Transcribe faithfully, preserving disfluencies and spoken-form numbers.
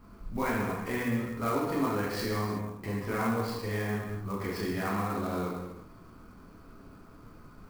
Bueno, en la última lección entramos en lo que se llama la